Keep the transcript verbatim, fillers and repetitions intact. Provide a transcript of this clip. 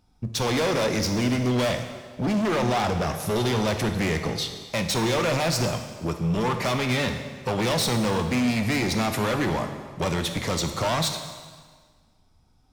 Toyota is leading the way. We hear a lot about fully electric vehicles, and Toyota has them, with more coming in. But we also know a B E V is not for everyone, whether it's because of cost,